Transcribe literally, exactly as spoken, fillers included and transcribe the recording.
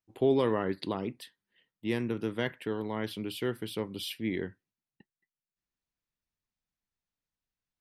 Polarized light, the end of the vector lies on the surface of the sphere.